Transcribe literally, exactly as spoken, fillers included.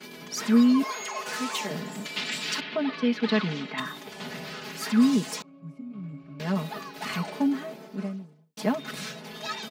Sweet creature. 첫 번째 소절입니다. Sweet 무슨 의미고요? 달콤한이라는 의미죠.